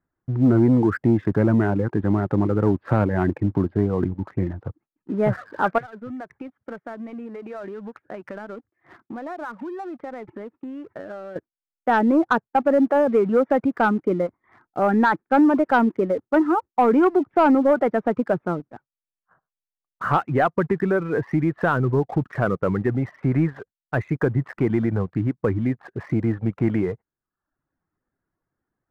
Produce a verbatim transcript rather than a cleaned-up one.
नवीन गोष्टी शिकायला मिळाल्या. त्याच्यामुळे आता मला जरा उत्साह आलाय आणखीन पुढचे ऑडिओ बुक्स लिहिण्याचा. येस, आपण अजून नक्कीच प्रसादने लिहिलेली ऑडिओ बुक्स ऐकणार आहोत. मला राहुलला विचारायचंय की त्याने आतापर्यंत रेडिओसाठी काम केलंय, नाटकांमध्ये काम केलंय, पण हा ऑडिओ बुकचा अनुभव त्याच्यासाठी कसा होता? हा या पर्टिक्युलर सिरीजचा अनुभव खूप छान होता. म्हणजे मी सिरीज अशी कधीच केलेली नव्हती. ही पहिलीच सिरीज मी केली आहे.